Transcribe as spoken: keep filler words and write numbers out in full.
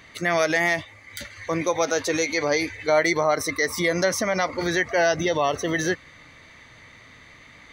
देखने वाले हैं, उनको पता चले कि भाई गाड़ी बाहर से कैसी है। अंदर से मैंने आपको विज़िट करा दिया, बाहर से विज़िट